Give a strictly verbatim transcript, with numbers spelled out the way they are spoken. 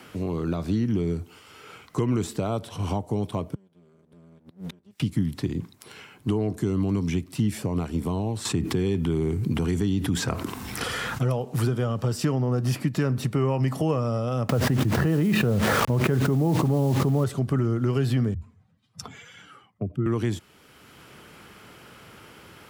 La ville, comme le stade, rencontre un peu de difficultés. Donc, mon objectif en arrivant, c'était de, de réveiller tout ça. Alors, vous avez un passé, on en a discuté un petit peu hors micro, un, un passé qui est très riche. En quelques mots, comment, comment est-ce qu'on peut le, le résumer ? On peut le résumer.